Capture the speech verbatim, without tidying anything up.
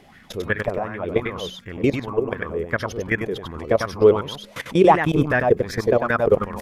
resolver cada año al menos el mismo número de casos pendientes como de casos nuevos, y la quinta que presenta una proporción